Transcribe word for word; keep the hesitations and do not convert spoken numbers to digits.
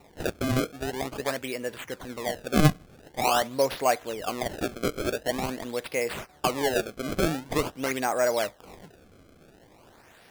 The links are going to be in the description below for this. Uh, most likely, unless with someone, in which case, I will, just maybe not right away.